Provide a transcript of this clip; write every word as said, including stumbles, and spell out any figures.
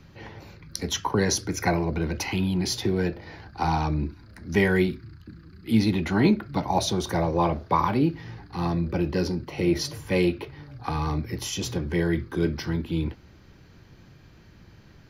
It's crisp. It's got a little bit of a tanginess to it. Um, very easy to drink, but also it's got a lot of body, um, but it doesn't taste fake. Um, it's just a very good drinking